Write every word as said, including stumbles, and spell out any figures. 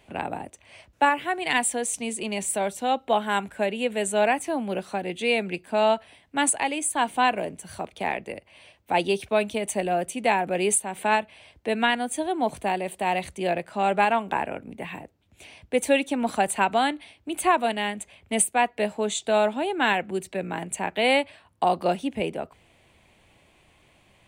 رود. بر همین اساس نیز این استارتاپ با همکاری وزارت امور خارجه امریکا مسئله سفر را انتخاب کرده و یک بانک اطلاعاتی درباره سفر به مناطق مختلف در اختیار کاربران قرار می‌دهد، به طوری که مخاطبان می‌توانند نسبت به هشدارهای مربوط به منطقه آگاهی پیدا کنند.